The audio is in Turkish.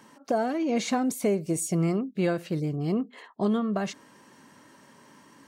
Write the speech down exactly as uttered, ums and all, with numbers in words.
Hatta yaşam sevgisinin, biyofilinin, onun baş